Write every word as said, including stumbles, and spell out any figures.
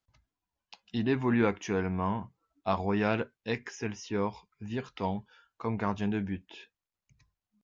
Il évolue actuellement à Royal Excelsior Virton comme gardien de but.